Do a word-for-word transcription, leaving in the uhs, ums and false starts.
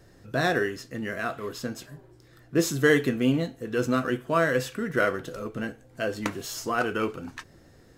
batteries in your outdoor sensor. This is very convenient. It does not require a screwdriver to open it, as you just slide it open.